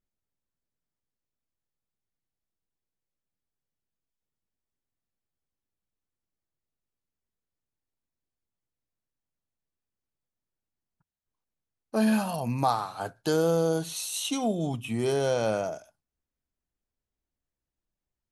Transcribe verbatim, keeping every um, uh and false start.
哎呀，马的嗅觉